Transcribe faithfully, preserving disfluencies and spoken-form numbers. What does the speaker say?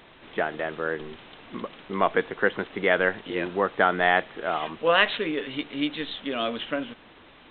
John Denver and Muppets of Christmas Together. Yeah. You worked on that. Um, well, actually, he he just, you know, I was friends with